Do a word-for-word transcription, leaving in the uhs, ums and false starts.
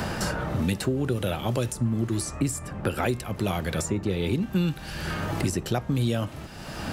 Methode oder der Arbeitsmodus ist Breitablage. Das seht ihr hier hinten, diese Klappen hier.